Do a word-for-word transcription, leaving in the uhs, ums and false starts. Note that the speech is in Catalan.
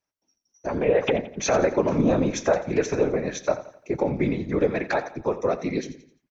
També defensa l'economia mixta i l'estat del benestar que combini lliure mercat i corporativisme.